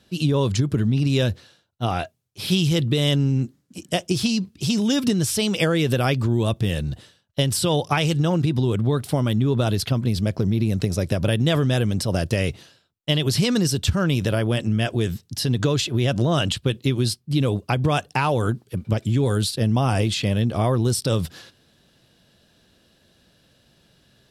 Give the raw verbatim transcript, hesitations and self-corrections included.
C E O of Jupiter Media. Uh, he had been he he lived in the same area that I grew up in. And so I had known people who had worked for him. I knew about his companies, Meckler Media and things like that, but I'd never met him until that day. And it was him and his attorney that I went and met with to negotiate. We had lunch, but it was, you know, I brought our, but yours and my, Shannon, our list of